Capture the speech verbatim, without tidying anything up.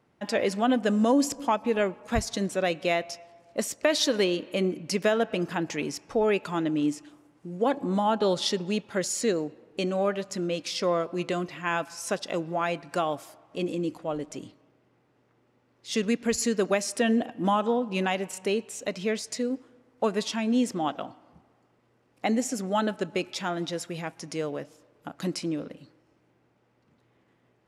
is one of the most popular questions that I get, especially in developing countries, poor economies. What model should we pursue in order to make sure we don't have such a wide gulf in inequality? Should we pursue the Western model the United States adheres to, or the Chinese model? And this is one of the big challenges we have to deal with uh, continually.